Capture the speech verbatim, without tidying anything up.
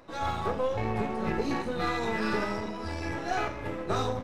Come on, it's long gone.